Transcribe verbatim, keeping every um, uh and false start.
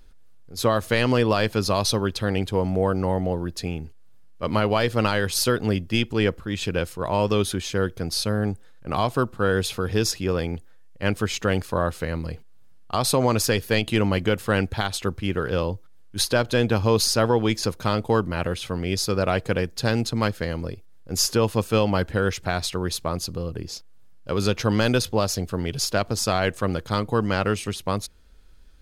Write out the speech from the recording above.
And so our family life is also returning to a more normal routine. But my wife and I are certainly deeply appreciative for all those who shared concern and offered prayers for his healing and for strength for our family. I also want to say thank you to my good friend Pastor Peter Ill, who stepped in to host several weeks of Concord Matters for me so that I could attend to my family and still fulfill my parish pastor responsibilities. That was a tremendous blessing for me to step aside from the Concord Matters responsibility